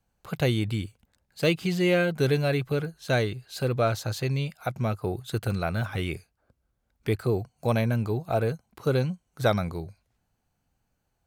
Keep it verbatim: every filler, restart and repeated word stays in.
फोथायो दि जायखिजाया दोरोङारिफोर जाय सोरबा सासेनि आत्माखौ जोथोन लानो हायो, बेखौ गनायनांगौ आरो फोरों जानांगौ।